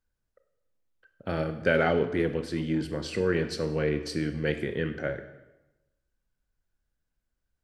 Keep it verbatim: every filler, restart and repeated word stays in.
uh, that I would be able to use my story in some way to make an impact.